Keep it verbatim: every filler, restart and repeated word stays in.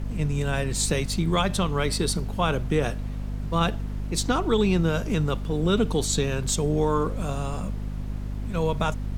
in the United States. He writes on racism quite a bit, but it's not really in the in the political sense or uh, you know about